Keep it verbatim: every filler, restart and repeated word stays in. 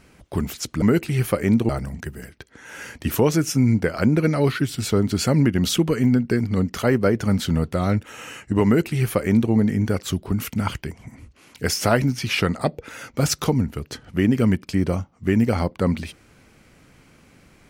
Zukunftsplan mögliche Veränderungen gewählt. Die Vorsitzenden der anderen Ausschüsse sollen zusammen mit dem Superintendenten und drei weiteren Synodalen über mögliche Veränderungen in der Zukunft nachdenken. Es zeichnet sich schon ab, was kommen wird. Weniger Mitglieder, weniger hauptamtlich.